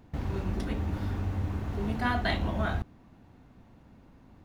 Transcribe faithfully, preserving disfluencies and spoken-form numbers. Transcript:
มึงกูไม่กูไม่กล้าแต่งหรอกอ่ะ